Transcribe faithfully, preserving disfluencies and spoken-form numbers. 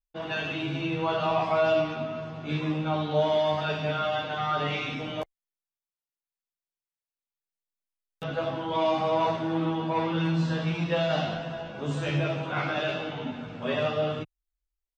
به والأرحام إن الله كان عليكم اتقوا الله وقولوا قولا سديدا يصلح لكم أعمالكم ويغفر